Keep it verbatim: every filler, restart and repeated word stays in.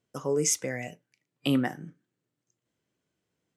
the Holy Spirit. Amen.